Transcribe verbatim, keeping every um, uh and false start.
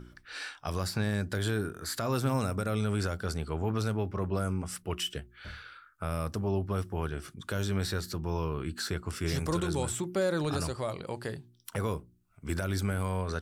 A vlastne, takže stále sme ale naberali nových zákazníkov. Vôbec nebol problém v počte. A to bolo úplne v pohode. Každý mesiac to bolo x ako firiem. Čiže produkt bol sme... super, ľudia ano. Sa chválili, OK. Ako, vydali sme ho,